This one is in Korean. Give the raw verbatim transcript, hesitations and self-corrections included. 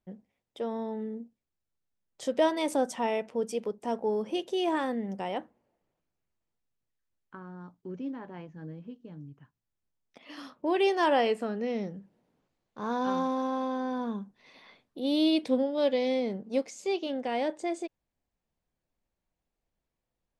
좀 주변에서 잘 보지 못하고 희귀한가요? 아, 우리나라에서는 희귀합니다. 우리나라에서는, 아, 아, 이 동물은 육식인가요? 채식?